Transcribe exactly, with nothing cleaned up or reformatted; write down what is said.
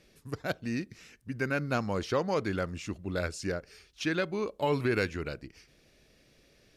ولی بدنن نماشا مادیلمی شوخ بوله هستیه چله بو آل ویره جورده دی